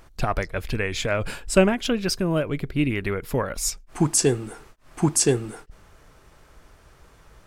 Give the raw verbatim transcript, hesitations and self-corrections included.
topic of today's show, so I'm actually just going to let Wikipedia do it for us. Puțin, puțin.